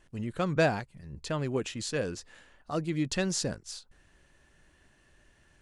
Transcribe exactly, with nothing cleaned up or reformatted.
When you come back and tell me what she says, I'll give you ten cents.